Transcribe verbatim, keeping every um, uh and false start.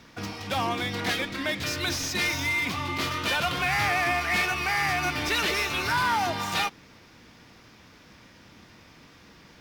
Darling, and it makes me see that a man ain't a man until he's loved.